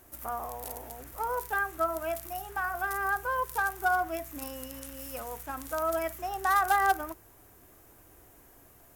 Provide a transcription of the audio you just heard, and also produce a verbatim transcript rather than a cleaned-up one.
Oh, oh, come go with me, my love. Oh, come go with me. Oh, come go with me, my love.